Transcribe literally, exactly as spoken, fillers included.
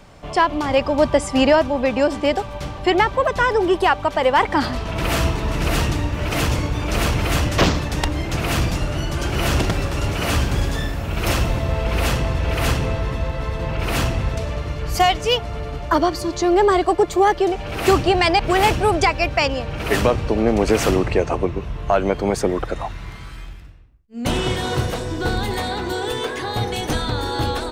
आप मारे को वो तस्वीरें और वो वीडियोस दे दो, फिर मैं आपको बता दूंगी कि आपका परिवार कहाँ है। सर जी, अब आप सोच रहे होंगे मारे को कुछ हुआ क्यों नहीं, क्योंकि मैंने बुलेट प्रूफ जैकेट पहनी है। एक बार तुमने मुझे सलूट किया था बुलबुल, आज मैं तुम्हें सलूट कर रहा हूँ।